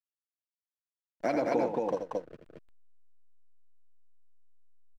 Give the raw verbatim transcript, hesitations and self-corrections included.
Ah, d'accord.